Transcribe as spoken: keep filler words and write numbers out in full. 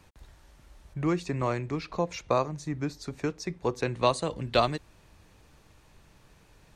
Durch den neuen Duschkopf sparen Sie bis zu vierzig Prozent Wasser und damit